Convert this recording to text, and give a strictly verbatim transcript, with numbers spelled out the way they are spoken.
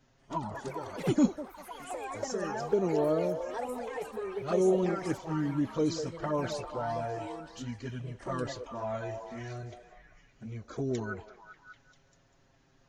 Oh, I forgot. I said it's been a while. Not only if you replace the power supply, do you get a new power supply and a new cord.